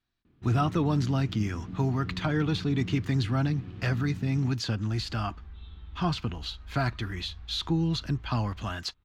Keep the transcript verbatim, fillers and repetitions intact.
Without the ones like you, who work tirelessly to keep things running, everything would suddenly stop. Hospitals, factories, schools, and power plants,